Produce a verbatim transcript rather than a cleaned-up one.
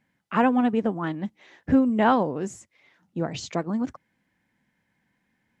I don't want to be the one who knows you are struggling with